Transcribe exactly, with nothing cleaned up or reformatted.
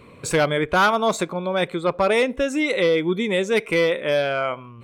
se la meritavano, secondo me, chiusa parentesi, e l'Udinese che ehm,